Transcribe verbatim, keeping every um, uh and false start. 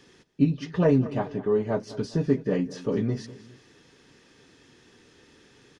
Each claim category had specific dates for initiation.